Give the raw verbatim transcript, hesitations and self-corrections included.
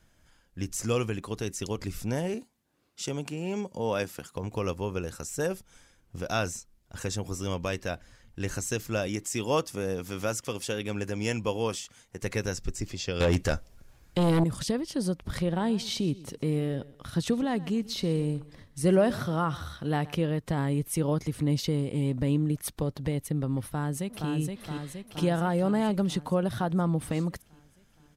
לצלול ולקרוא את היצירות לפני שמגיעים, או ההפך, קודם כל לבוא ולהיחשף, ואז, אחרי שהם חוזרים הביתה, להיחשף ליצירות, ו- ו- ואז כבר אפשר גם לדמיין בראש את הקטע הספציפי שראית. אני חושבת שזאת בחירה אישית. חשוב להגיד שזה לא הכרח להכיר את היצירות לפני שבאים לצפות בעצם במופע הזה, כי, כי הרעיון היה גם שכל אחד מהמופעים